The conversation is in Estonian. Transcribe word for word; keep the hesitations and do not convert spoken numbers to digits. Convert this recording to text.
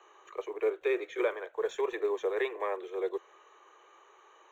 kasvu prioriteediks ülemineku ressursitõhusale ringmajandusele, kus